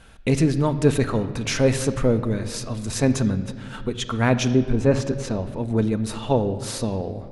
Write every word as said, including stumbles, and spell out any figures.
It is not difficult to trace the progress of the sentiment which gradually possessed itself of William's whole soul.